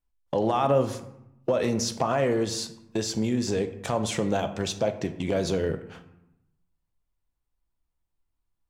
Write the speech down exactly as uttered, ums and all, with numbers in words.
a lot of what inspires this music comes from that perspective. You guys are